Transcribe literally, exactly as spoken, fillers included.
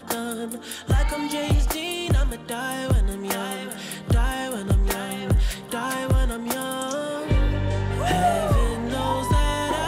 done. Like I'm James Dean, I'ma die when I'm young. Die when I'm young, die when I'm young. Heaven knows that